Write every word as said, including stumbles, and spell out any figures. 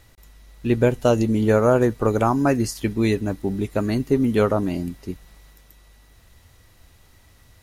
Libertà di migliorare il programma e distribuirne pubblicamente i miglioramenti.